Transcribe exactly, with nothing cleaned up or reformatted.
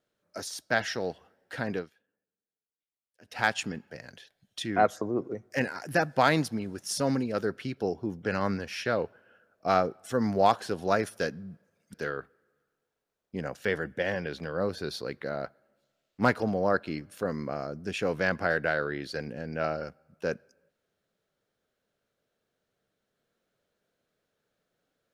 a special kind of attachment band to absolutely, and that binds me with so many other people who've been on this show uh, from walks of life that their, you know, favorite band is Neurosis, like uh, Michael Malarkey from uh, the show Vampire Diaries, and and uh, that